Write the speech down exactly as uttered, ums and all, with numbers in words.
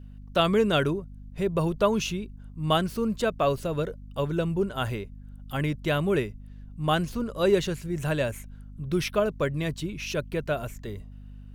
तामिळनाडू हे बहुतांशी मान्सूनच्या पावसावर अवलंबून आहे आणि त्यामुळे मान्सून अयशस्वी झाल्यास दुष्काळ पडण्याची शक्यता असते.